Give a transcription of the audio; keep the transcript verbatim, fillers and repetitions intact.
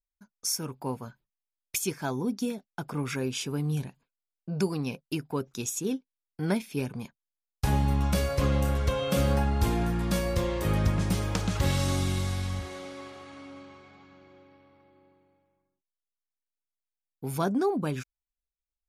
Суркова. Психология окружающего мира. Дуня и кот Кисель на ферме. В одном большом